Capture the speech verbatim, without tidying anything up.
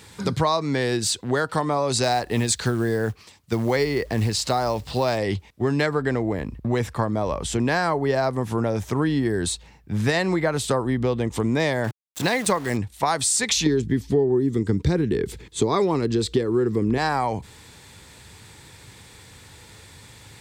The problem is where Carmelo's at in his career, the way and his style of play, we're never going to win with Carmelo. So now we have him for another three years. Then we got to start rebuilding from there. So now you're talking five, six years before we're even competitive. So I want to just get rid of him now.